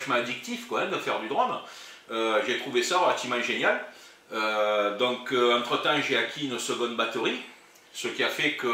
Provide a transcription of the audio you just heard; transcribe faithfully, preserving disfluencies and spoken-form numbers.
addictif quoi, de faire du drone. Euh, j'ai trouvé ça relativement génial. Euh, donc euh, entre temps j'ai acquis une seconde batterie, ce qui a fait que